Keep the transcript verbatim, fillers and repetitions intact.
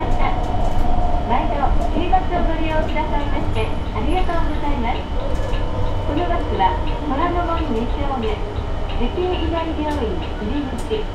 毎度 T バスをご利用くださいましてありがとうございます。このバスは虎ノ門西大目慈恵医大病院入り口